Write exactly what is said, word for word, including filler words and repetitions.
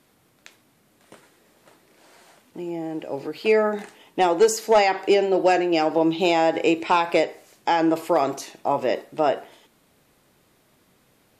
And over here. Now this flap in the wedding album had a pocket on the front of it, but